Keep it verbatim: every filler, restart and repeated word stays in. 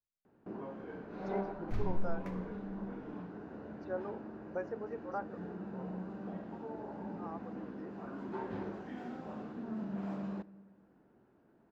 जी, जी, बिल्कुल होता है। चलो, वैसे मुझे थोड़ा क हाँ, बोलिए, बोलिए।